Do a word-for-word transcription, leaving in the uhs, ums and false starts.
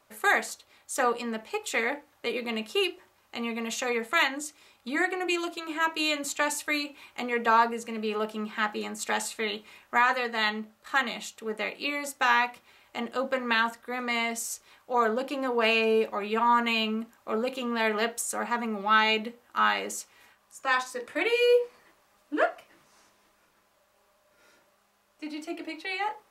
first. So in the picture that you're going to keep and you're going to show your friends, you're going to be looking happy and stress-free, and your dog is going to be looking happy and stress-free, rather than punished with their ears back, an open mouth grimace, or looking away, or yawning, or licking their lips, or having wide eyes. Splash, is it pretty? Look! Did you take a picture yet?